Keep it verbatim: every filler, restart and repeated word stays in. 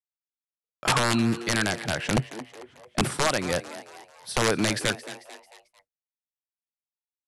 home internet connection and flooding it so it makes their